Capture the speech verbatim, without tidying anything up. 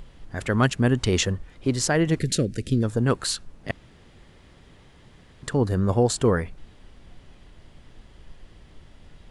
After much meditation, he decided to consult the King of the Nooks, and told him the whole story.